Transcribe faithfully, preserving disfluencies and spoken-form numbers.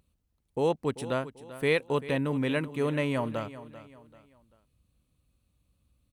ਉਹ ਪੁੱਛਦਾ, ਫੇਰ ਉਹ ਤੈਨੂੰ ਮਿਲਣ ਕਿਉਂ ਨਹੀਂ ਆਉਂਦਾ.